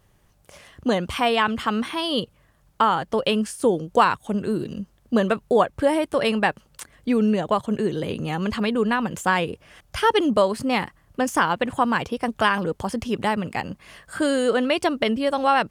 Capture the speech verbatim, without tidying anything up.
เหมือนพยายามทำให้เอ่อตัวเองสูงกว่าคนอื่นเหมือนแบบอวดเพื่อให้ตัวเองแบบอยู่เหนือกว่าคนอื่นอะไรอย่างเงี้ยมันทำให้ดูหน้าหมั่นไส้ถ้าเป็น boast เนี่ยมันสามารถเป็นความหมายที่กลางๆหรือ positive ได้เหมือนกันคือมันไม่จำเป็นที่จะต้องว่าแบบ